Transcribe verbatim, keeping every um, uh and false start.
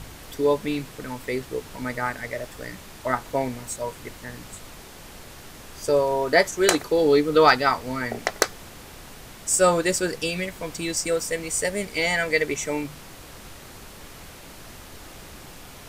two of me, put it on Facebook. Oh my god, I got a twin. Or I cloned myself, it depends. So that's really cool, even though I got one. So this was Eamon from T U C O seventy-seven, and I'm gonna be showing